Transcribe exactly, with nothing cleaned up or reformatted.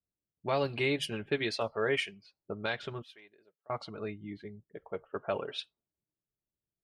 While engaged in amphibious operations, the maximum speed is approximately using equipped propellers.